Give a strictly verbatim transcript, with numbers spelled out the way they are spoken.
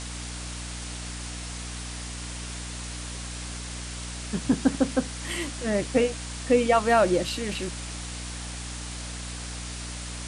对，可以可以，要不要也试试？